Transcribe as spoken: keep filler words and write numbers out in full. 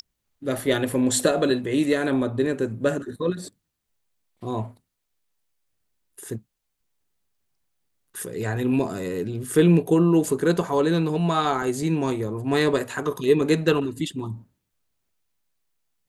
ده في يعني في المستقبل البعيد، يعني اما الدنيا تتبهدل خالص. اه. في في- يعني الم... الفيلم كله فكرته حوالين ان هم عايزين ميه، الميه بقت حاجه قيمه جدا ومفيش ميه.